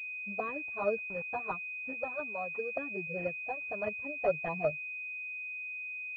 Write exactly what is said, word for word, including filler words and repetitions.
White house ने कहा कि वह मौजूदा विधेयक का समर्थन करता है।